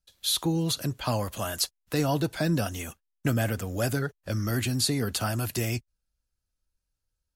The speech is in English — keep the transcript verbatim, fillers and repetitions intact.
schools, and power plants, they all depend on you. No matter the weather, emergency, or time of day,